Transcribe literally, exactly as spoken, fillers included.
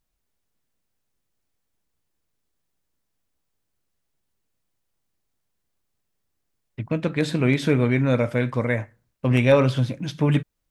Te cuento que eso lo hizo el gobierno de Rafael Correa, obligaba a los funcionarios públicos